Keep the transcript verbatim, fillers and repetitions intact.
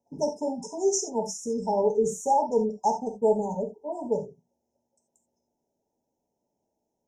The conclusion of Siho is seldom epigrammatic order.